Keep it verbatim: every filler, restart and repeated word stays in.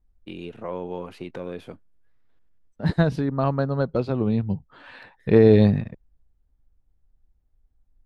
y robos y todo eso. Así más o menos me pasa lo mismo. Eh,